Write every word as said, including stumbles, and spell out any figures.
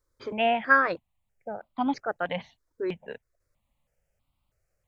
ですね。はい。じゃあ楽しかったです。クイズ。